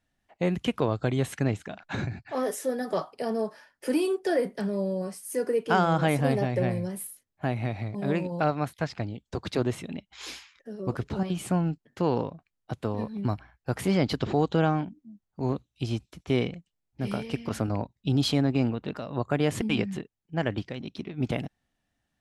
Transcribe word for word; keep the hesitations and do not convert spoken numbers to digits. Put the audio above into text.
え、結構わかりやすくないですか？あ、そう、なんか、あの、プリントで、あの、出力できるのああ、はすごはいはいいなって思いはいはい。ます。はいはいはい。あれ、あ、おー、まあ、確かに特徴ですよね。僕、そう、うん、Python と、あと、うん、まあ、学生時代にちょっとフォートランをいじってて、なんか結構そへえ、の、イニシエの言語というか、わかりやすうん、いやつなら理解できるみたいな